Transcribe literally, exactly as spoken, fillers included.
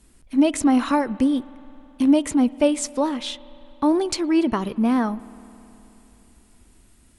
It makes my heart beat. It makes my face flush, only to read about it now.